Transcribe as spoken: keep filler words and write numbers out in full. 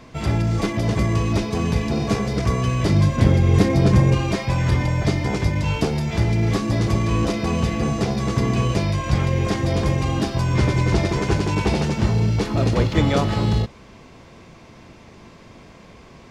I'm waking up.